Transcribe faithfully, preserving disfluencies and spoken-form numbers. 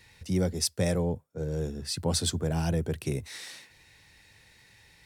che spero eh, si possa superare, perché